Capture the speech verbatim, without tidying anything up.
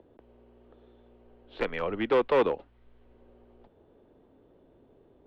Se me olvidó todo.